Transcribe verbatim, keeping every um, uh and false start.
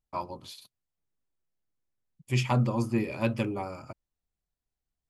خالص. مفيش حد قصدي قد اللي